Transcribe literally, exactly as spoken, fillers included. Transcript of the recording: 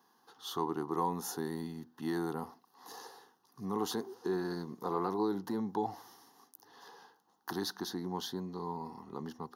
sobre bronce y piedra. No lo sé, eh, a lo largo del tiempo, ¿crees que seguimos siendo la misma persona?